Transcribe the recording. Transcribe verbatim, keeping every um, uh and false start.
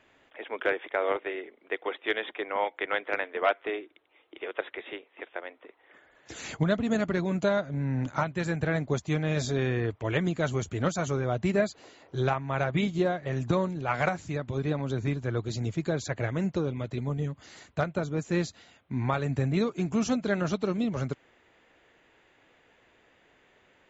es muy clarificador de, de cuestiones que no que no entran en debate y de otras que sí, ciertamente. Una primera pregunta, antes de entrar en cuestiones eh, polémicas o espinosas o debatidas, la maravilla, el don, la gracia, podríamos decir, de lo que significa el sacramento del matrimonio, tantas veces malentendido, incluso entre nosotros mismos. Entre